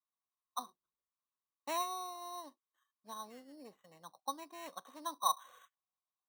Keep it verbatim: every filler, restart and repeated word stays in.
あ、ええ。いや、いいですね。なんかお米で、私なんか